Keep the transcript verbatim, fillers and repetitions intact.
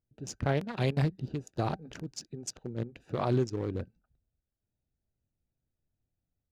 Gibt es kein einheitliches Datenschutzinstrument für alle Säulen.